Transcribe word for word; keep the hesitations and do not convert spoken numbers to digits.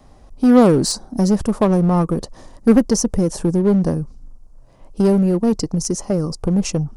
He rose, as if to follow Margaret, who had disappeared through the window. He only awaited Missus Hale's permission.